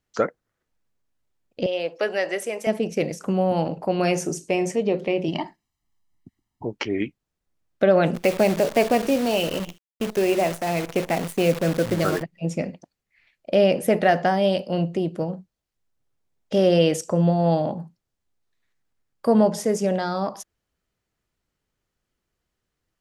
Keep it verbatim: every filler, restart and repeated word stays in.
¿Sabes? Eh, pues no es de ciencia ficción, es como, como de suspenso, yo creería. Ok. Pero bueno, te cuento, te cuento y me, y tú dirás a ver qué tal, si de pronto te llama la Vale. atención. Eh, se trata de un tipo que es como, como obsesionado